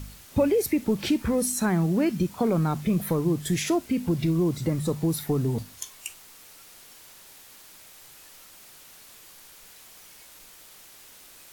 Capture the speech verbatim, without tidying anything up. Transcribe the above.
Police people keep road sign wey the color na pink for road to show people the road them suppose follow.